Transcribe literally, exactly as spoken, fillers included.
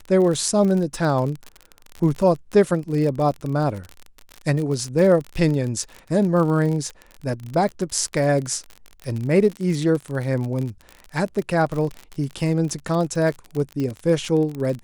There were some in the town who thought differently about the matter, and it was their opinions and murmurings that backed up Skaggs and made it easier for him when, at the Capitol, he came into contact with the official Red